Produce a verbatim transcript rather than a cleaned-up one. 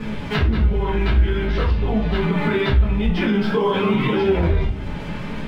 Все что угодно, при этом не делим сторону.